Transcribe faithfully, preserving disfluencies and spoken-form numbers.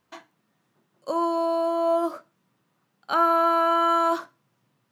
uh, uh.